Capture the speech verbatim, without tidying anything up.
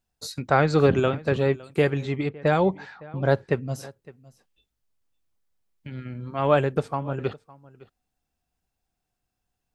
بس انت عايزه غير لو انت جايب جايب الجي بي اي بتاعه ومرتب مثلا. امم اوائل الدفعه هم اللي بيختاروا.